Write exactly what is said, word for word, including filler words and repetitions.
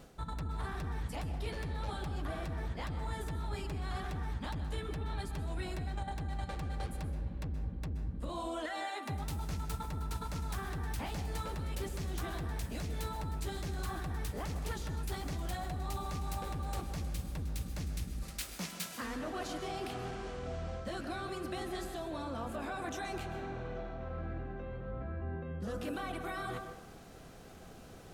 Looking mighty proud,